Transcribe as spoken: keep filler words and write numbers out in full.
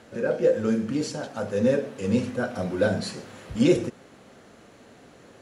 La terapia lo empieza a tener en esta ambulancia. Y este